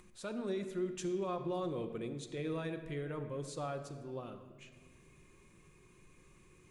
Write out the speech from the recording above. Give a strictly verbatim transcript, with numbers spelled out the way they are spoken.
Suddenly, through two oblong openings, daylight appeared on both sides of the lounge.